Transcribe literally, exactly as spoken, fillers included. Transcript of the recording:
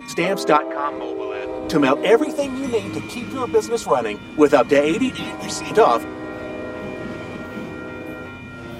Stamps dot com mobile app to mail everything you need to keep your business running with up to eighty-eight percent off.